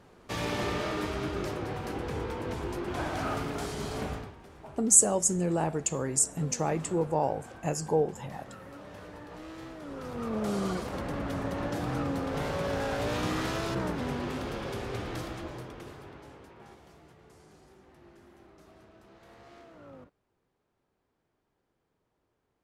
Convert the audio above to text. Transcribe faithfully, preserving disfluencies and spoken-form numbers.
themselves in their laboratories and tried to evolve as Gold had.